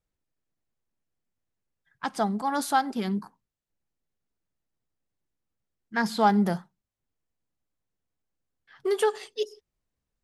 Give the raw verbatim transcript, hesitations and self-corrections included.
啊，总共的酸甜苦，那酸的，那就一